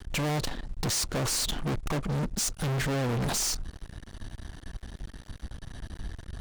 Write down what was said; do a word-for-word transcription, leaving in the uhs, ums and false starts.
dread, disgust, repugnance, and dreariness.